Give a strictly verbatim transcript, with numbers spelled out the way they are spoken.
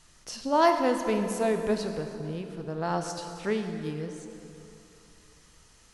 Life has been so bitter with me for the last three years.